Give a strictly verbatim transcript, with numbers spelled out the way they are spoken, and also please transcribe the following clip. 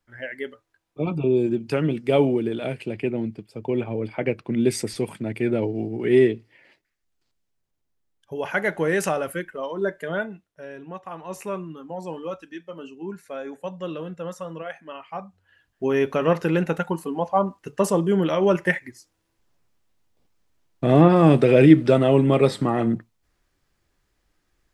هيعجبك. اه دي دي بتعمل جو للأكلة كده وانت بتاكلها، والحاجة تكون لسه سخنة كده وإيه. هو حاجة كويسة على فكرة. أقول لك كمان آه، المطعم أصلا معظم الوقت بيبقى مشغول، فيفضل لو أنت مثلا رايح مع حد وقررت اللي أنت تاكل في المطعم تتصل بيهم الأول تحجز. اه ده غريب، ده أنا أول مرة أسمع عنه.